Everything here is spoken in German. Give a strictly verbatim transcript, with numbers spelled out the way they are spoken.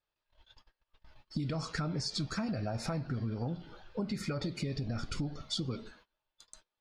Jedoch kam es zu keinerlei Feindberührung und die Flotte kehrte nach Truk zurück.